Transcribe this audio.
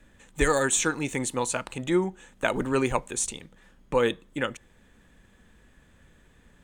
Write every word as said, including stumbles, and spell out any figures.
There are certainly things Millsap can do that would really help this team. But, you know,